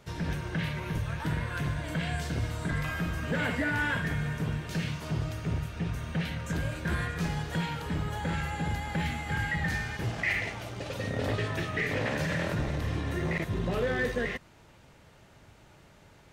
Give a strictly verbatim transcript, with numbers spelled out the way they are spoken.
大家。 Valeu aí,